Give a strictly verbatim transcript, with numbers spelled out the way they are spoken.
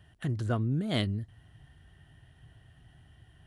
and the men